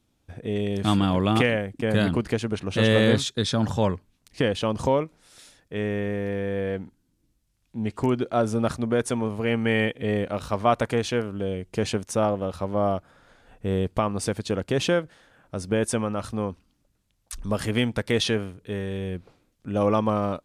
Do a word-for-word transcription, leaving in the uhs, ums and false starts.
אה, מהעולם? כן, כן, מיקוד קשב בשלושה שלבים. שעון חול. כן, שעון חול. מיקוד, אז אנחנו בעצם עוברים הרחבת הקשב לקשב צר והרחבה פעם נוספת של הקשב. אז בעצם אנחנו מרחיבים את הקשב לעולם